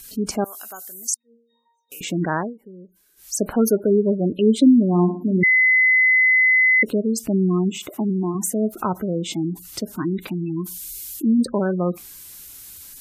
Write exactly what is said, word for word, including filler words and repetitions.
detail about the mystery Asian guy who supposedly was an Asian male. Investigators then launched a massive operation to find Kenya and or locate